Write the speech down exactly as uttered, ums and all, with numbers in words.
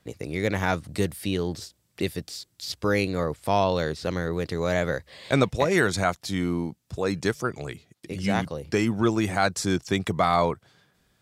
anything. You're going to have good fields if it's spring or fall or summer or winter, whatever. And the players have to play differently. Exactly. You, they really had to think about